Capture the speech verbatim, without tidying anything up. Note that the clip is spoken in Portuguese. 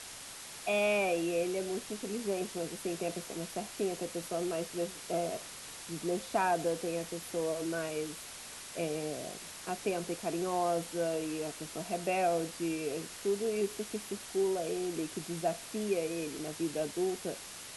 É, e ele é muito inteligente, mas assim, tem a pessoa mais certinha, tem a pessoa mais des- é, desleixada, tem a pessoa mais é, atenta e carinhosa, e a pessoa rebelde, tudo isso que circula ele, que desafia ele na vida adulta,